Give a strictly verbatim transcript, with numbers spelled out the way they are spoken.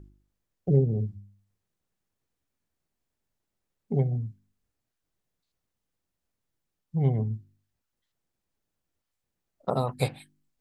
Ừ. Ừ. Ừ. Ok.